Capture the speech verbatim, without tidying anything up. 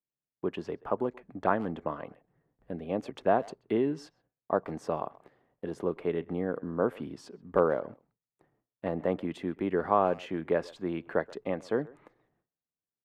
which is a public diamond mine? And the answer to that is Arkansas. It is located near Murfreesboro. And thank you to Peter Hodge, who guessed the correct answer.